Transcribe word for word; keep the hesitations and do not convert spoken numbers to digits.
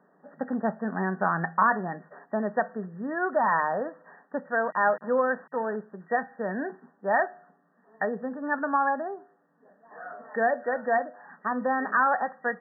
If the contestant lands on audience, then it's up to you guys to throw out your story suggestions. Yes? Are you thinking of them already? Good, good, good. And then our experts